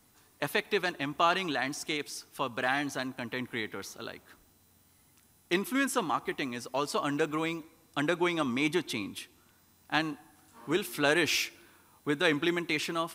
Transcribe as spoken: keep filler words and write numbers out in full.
effective and empowering landscapes for brands and content creators alike. Influencer marketing is also undergoing, undergoing a major change and will flourish with the implementation of